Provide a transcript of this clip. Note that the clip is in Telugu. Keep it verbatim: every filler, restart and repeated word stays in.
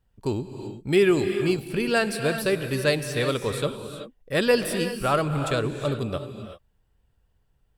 కు మీరు మీ ఫ్రీలాన్స్ వెబ్సైట్ డిజైన్ సేవల కోసం ఎల్ఎల్సి ప్రారంభించారు అనుకుందాం.